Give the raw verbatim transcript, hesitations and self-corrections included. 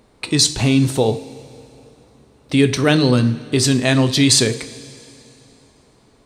is painful. The adrenaline is an analgesic.